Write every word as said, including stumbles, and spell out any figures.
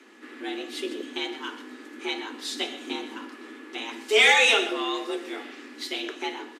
Ready? Shaking head up, head up, stay, head up, back. There you go, good girl. Stay, head up.